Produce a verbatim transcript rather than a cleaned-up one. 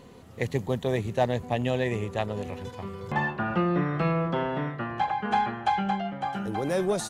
este encuentro de gitanos españoles y de gitanos de Rajastán. And when I was